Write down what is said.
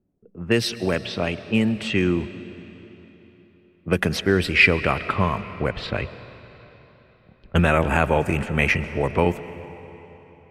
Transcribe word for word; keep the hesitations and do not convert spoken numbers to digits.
this website into the conspiracy show dot com website, and that'll have all the information for both